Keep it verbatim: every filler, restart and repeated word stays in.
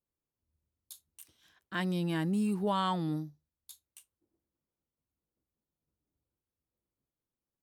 Anyịnya n'ihu anwụ